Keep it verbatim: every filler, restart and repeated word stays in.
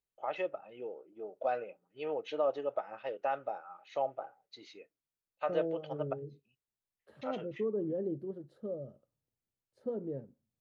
滑雪板有有关联吗？因为我知道这个板还有单板啊、双板这些，它在不同的板型。差不多的原理都是侧侧面